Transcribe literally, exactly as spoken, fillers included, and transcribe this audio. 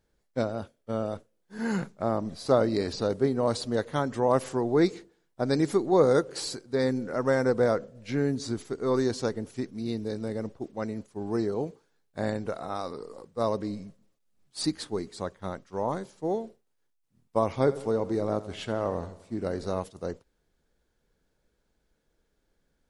Uh, uh, um, so, yeah, so be nice to me. I can't drive for a week. And then if it works, then around about June's the earliest they can fit me in, then they're going to put one in for real. And uh, that'll be six weeks I can't drive for. But hopefully I'll be allowed to shower a few days after they